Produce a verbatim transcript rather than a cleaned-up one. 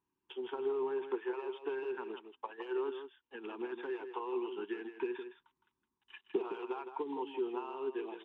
Un saludo muy especial a ustedes, a los compañeros en la mesa y a todos los oyentes. La verdad, conmocionado y devastado